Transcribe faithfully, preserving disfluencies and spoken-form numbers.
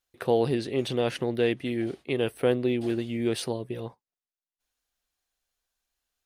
call his international debut in a friendly with Yugoslavia.